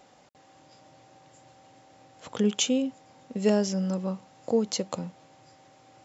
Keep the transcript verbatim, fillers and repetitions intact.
включи вязаного котика